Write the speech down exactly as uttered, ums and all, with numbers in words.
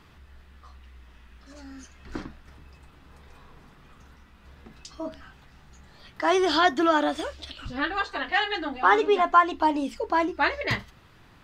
हो गया गाइस, हाथ धुलवा रहा था। चलो हैंड वॉश करना, क्या मैं दूंगी? पानी पीना, पानी पानी इसको पानी पानी पीना है।